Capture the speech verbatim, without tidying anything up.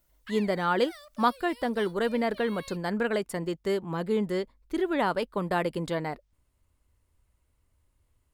இந்த நாளில் மக்கள் தங்கள் உறவினர்கள் மற்றும் நண்பர்களைச் சந்தித்து மகிழ்ந்து திருவிழாவைக் கொண்டாடுகின்றனர்.